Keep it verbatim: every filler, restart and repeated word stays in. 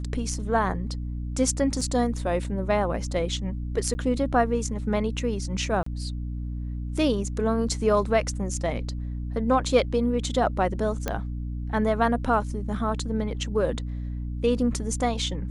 piece of land, distant a stone's throw from the railway station, but secluded by reason of many trees and shrubs. These, belonging to the old Rexton estate, had not yet been rooted up by the builder, and there ran a path through the heart of the miniature wood, leading to the station,